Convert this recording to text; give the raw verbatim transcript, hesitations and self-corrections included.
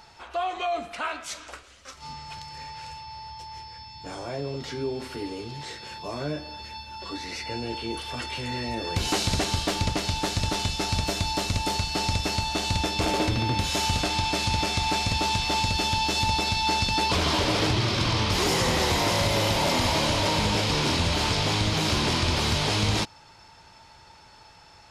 Don't move, cunt! Now hang on to your feelings, alright? Because it's gonna get fucking hairy.